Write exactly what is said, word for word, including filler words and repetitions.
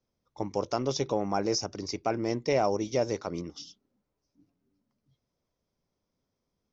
comportándose como maleza, principalmente a orillas de caminos.